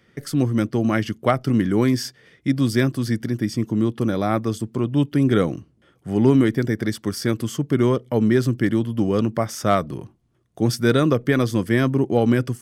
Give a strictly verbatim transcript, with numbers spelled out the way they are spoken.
Exxon movimentou mais de quatro milhões e duzentos e trinta e cinco mil toneladas do produto em grão, volume oitenta e três por cento superior ao mesmo período do ano passado. Considerando apenas novembro, o aumento